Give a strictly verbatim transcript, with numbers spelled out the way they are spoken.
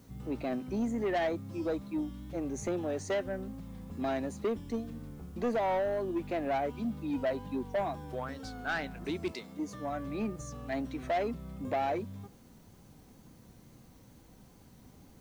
we can easily write P by Q in the same way. seven minus fifteen. This all we can write in P by Q form. zero point nine repeating. This one means ninety-five by